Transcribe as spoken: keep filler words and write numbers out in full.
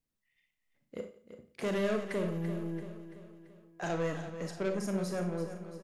Eh, Creo que, mm, a ver, espero que eso no sea muy